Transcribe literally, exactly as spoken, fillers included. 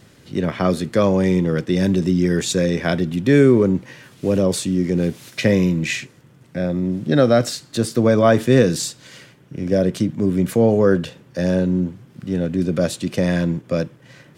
you know, how's it going? Or at the end of the year, say, how did you do? And what else are you going to change? And, you know, that's just the way life is. You got to keep moving forward and, you know, do the best you can. But